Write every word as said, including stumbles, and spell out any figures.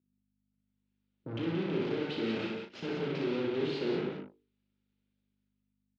deux rue de Saint-Pierre, cinquante et un, deux cents